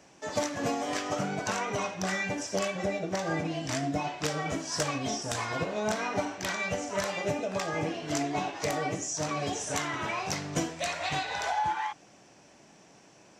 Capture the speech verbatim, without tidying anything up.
I like mine scrambled in the morning, you like yours sunny side. Oh, I like mine scrambled in the morning, you like yours sunny side.